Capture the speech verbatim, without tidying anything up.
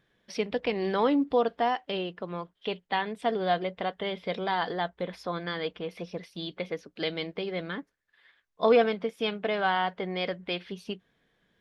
Siento que no importa eh, como qué tan saludable trate de ser la, la persona, de que se ejercite, se suplemente y demás, obviamente siempre va a tener déficit